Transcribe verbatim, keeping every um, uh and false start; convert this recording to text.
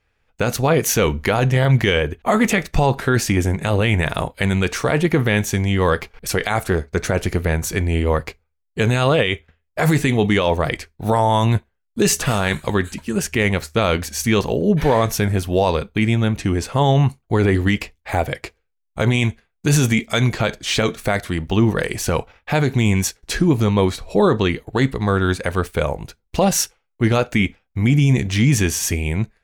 That's why it's so goddamn good. Architect Paul Kersey is in L A now, and in the tragic events in New York, sorry, after the tragic events in New York, in L A, everything will be all right. Wrong. This time, a ridiculous gang of thugs steals old Bronson his wallet, leading them to his home, where they wreak havoc. I mean, this is the uncut Shout Factory Blu-ray, so havoc means two of the most horribly rape murders ever filmed. Plus, we got the meeting Jesus scene,